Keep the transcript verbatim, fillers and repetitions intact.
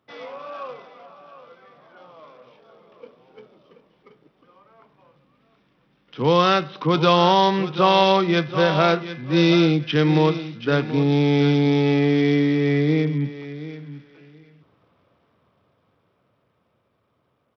تو از کدام طایفه هستی که مستقیم